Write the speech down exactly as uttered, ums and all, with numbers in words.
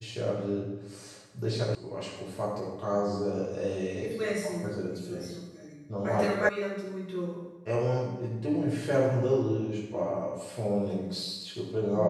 deixar, eh, deixar. Eu acho que o fator casa é, é capaz de Influencia, fazer a diferença. influencia um bocadinho. Não Vai há. ter um ambiente muito É um, tem um inferno da luz, pá, Fónix, desculpem lá.